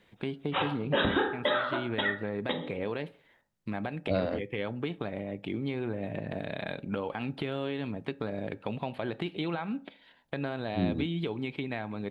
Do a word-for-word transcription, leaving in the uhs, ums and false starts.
cái cái cái những ăn sushi về về bánh kẹo đấy. Mà bánh kẹo thì Ờ, thì ông biết là kiểu như là đồ ăn chơi đó mà, tức là cũng không phải là thiết yếu lắm, cho nên là ừ. ví dụ như khi nào mà người